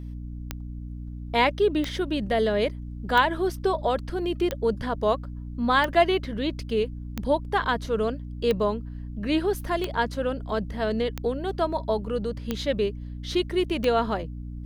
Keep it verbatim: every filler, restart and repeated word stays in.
একই বিশ্ববিদ্যালয়ের গার্হস্থ্য অর্থনীতির অধ্যাপক মার্গারেট রিডকে ভোক্তা আচরণ এবং গৃহস্থালি আচরণ অধ্যয়নের অন্যতম অগ্রদূত হিসেবে স্বীকৃতি দেওয়া হয়।